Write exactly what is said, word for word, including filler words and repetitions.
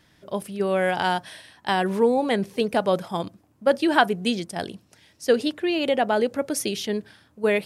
of your uh, uh, room and think about home. But you have it digitally. So he created a value proposition where